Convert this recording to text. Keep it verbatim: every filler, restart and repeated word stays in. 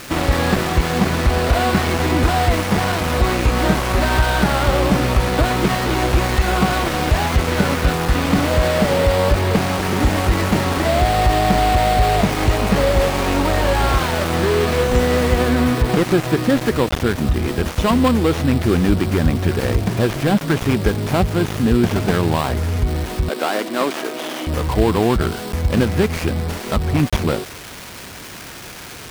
It's a statistical certainty that someone listening to A New Beginning today has just received the toughest news of their life. A diagnosis, a court order, an eviction, a pink slip.